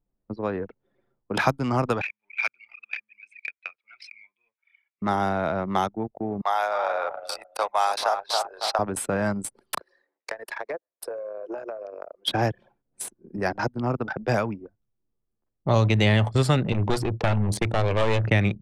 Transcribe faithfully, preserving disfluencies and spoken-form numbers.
صغير، ولحد النهارده باحبه، ولحد النهارده باحب المزيكا بتاعته، ونفس الموضوع مع مع جوكو ومع بوسيتا ومع شعب شعب الصيانز كانت حاجات لا، لا، لا، لأ، مش عارف س يعني لحد النهارده باحبها أوي يعني. آه جدًا، يعني خصوصًا الجزء بتاع الموسيقى على رأيك يعني